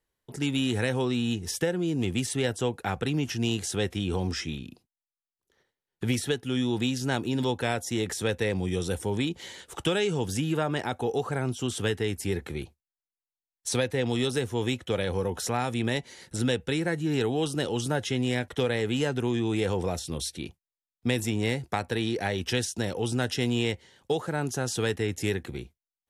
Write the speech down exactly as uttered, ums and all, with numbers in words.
jednotlivých reholí s termínmi vysviacok a primičných svätých homší. Vysvetľujú význam invokácie k svätému Jozefovi, v ktorej ho vzývame ako ochrancu svätej cirkvi. Svätému Jozefovi, ktorého rok slávime, sme priradili rôzne označenia, ktoré vyjadrujú jeho vlastnosti. Medzi ne patrí aj čestné označenie ochranca svätej cirkvi.